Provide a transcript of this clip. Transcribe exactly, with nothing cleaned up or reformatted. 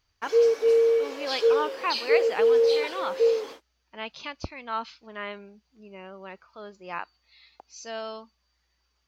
It will be like, oh crap, where is it? I want to turn it off. And I can't turn it off when I'm, you know, when I close the app. So